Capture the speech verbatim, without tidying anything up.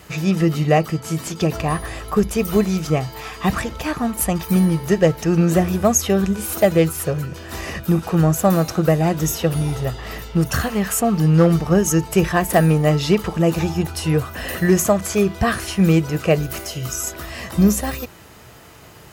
Rive du lac Titicaca, côté bolivien. Après quarante-cinq minutes de bateau, nous arrivons sur l'Isla del Sol. Nous commençons notre balade sur l'île. Nous traversons de nombreuses terrasses aménagées pour l'agriculture. Le sentier est parfumé d'eucalyptus. Nous arrivons